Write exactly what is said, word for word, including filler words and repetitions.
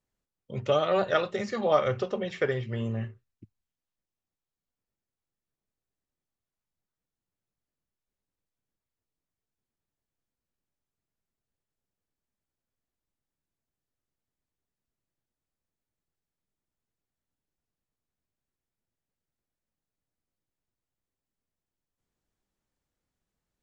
Então ela, ela tem esse hobby, é totalmente diferente de mim, né?